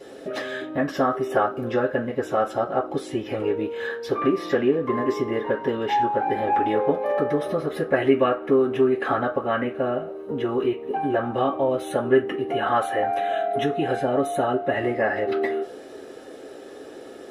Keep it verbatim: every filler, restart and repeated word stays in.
And साथ ही साथ enjoy करने के साथ साथ आप कुछ सीखेंगे भी। सो प्लीज़ चलिए बिना किसी देर करते हुए शुरू करते हैं वीडियो को। तो दोस्तों सबसे पहली बात तो जो ये खाना पकाने का जो एक लंबा और समृद्ध इतिहास है जो कि हज़ारों साल पहले का है,